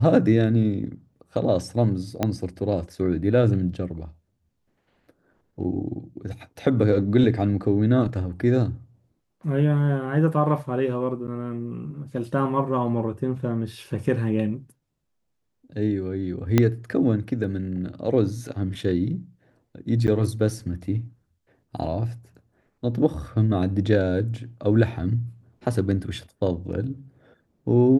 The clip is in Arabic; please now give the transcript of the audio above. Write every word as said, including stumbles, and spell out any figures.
هذه يعني خلاص رمز عنصر تراث سعودي لازم تجربه. وتحب أقول لك عن مكوناتها وكذا؟ ايوه، عايز اتعرف عليها برضه. انا اكلتها مرة او مرتين فمش فاكرها جامد. أيوة أيوة، هي تتكون كذا من رز أهم شيء. يجي رز بسمتي، عرفت؟ نطبخه مع الدجاج أو لحم حسب أنت وش تفضل.